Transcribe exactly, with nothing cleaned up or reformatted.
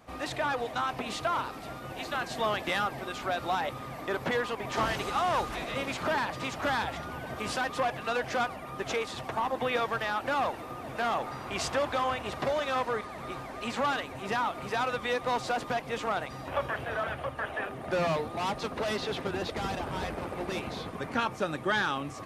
This guy will not be stopped. He's not slowing down for this red light. It appears he'll be trying to get, oh, and he's crashed, he's crashed. He sideswiped another truck. The chase is probably over now. No, no, he's still going, he's pulling over, he, he's running, he's out, he's out of the vehicle, suspect is running. Foot pursuit, I'm in foot pursuit. There are lots of places for this guy to hide from police. The cops on the grounds